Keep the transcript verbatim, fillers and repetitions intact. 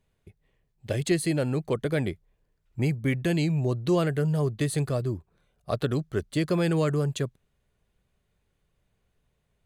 దయచేసి నన్ను కొట్టకండి. మీ బిడ్డని మొద్దు అనడం నా ఉద్దేశ్యం కాదు. అతడు ప్రత్యేకమైనవాడు అని చెప్